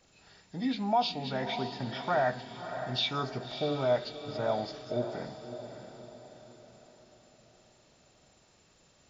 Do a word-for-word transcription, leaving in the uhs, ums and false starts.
And these muscles actually contract and serve to pull that valve open.